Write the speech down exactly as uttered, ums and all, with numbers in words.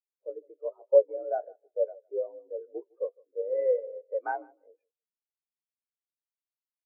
políticos apoyen la recuperación del busto de Temán.